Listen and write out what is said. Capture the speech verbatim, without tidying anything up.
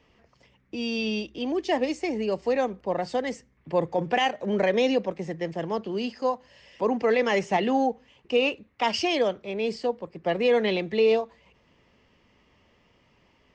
Y, y muchas veces, digo, fueron por razones, por comprar un remedio porque se te enfermó tu hijo, por un problema de salud, que cayeron en eso porque perdieron el empleo.